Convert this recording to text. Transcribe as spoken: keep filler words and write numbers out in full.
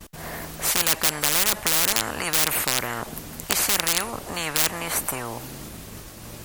Si la Candelera plora, l'hivern fora, i si riu, ni hivern ni estiu.